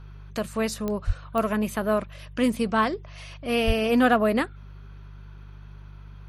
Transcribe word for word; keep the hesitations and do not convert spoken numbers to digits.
Fue su organizador principal. Eh, enhorabuena.